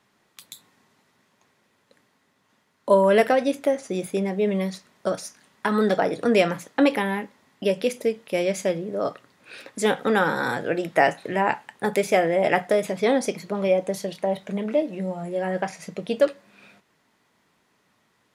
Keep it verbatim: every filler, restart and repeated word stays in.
Hola caballistas, soy Yesina, bienvenidos a Mundo Caballos, un día más a mi canal. Y aquí estoy, que haya salido hace unas horitas la noticia de la actualización, así que supongo que ya todo eso está disponible. Yo he llegado a casa hace poquito.